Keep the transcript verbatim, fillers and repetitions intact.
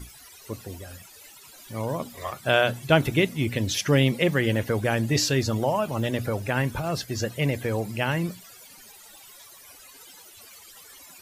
What there you go. All right. right. Uh, don't forget, you can stream every N F L game this season live on N F L Game Pass. Visit N F L Game